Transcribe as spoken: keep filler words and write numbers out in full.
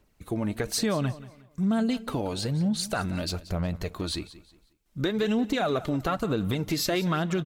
comunicazione, ma le cose non stanno esattamente così. Benvenuti alla puntata del ventisei maggio